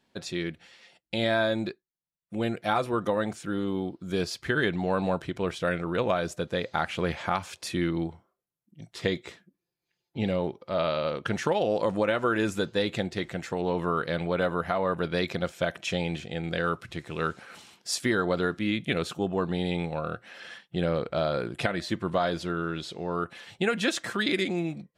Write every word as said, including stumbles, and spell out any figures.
attitude. And when, as we're going through this period, more and more people are starting to realize that they actually have to take, you know, uh, control of whatever it is that they can take control over, and whatever, however they can affect change in their particular sphere, whether it be, you know, school board meeting or, you know, uh, county supervisors, or, you know, just creating